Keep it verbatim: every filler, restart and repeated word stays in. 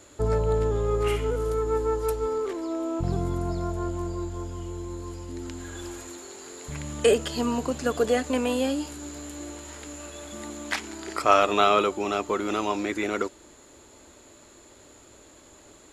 ఏకేముకుత్లో కొద్దిగా నెమయ్యాయి కారణాలకు నా పొడిగిన మమ్మీ తినడు